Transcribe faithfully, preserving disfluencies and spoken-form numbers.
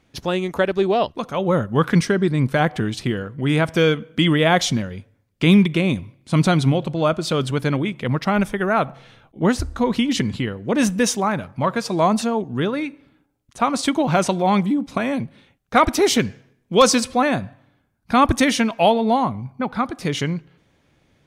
is playing incredibly well. Look, I'll wear it. We're contributing factors here. We have to be reactionary, game to game, sometimes multiple episodes within a week, and we're trying to figure out, where's the cohesion here? What is this lineup? Marcus Alonso, really? Thomas Tuchel has a long view plan. Competition was his plan. Competition all along. No, competition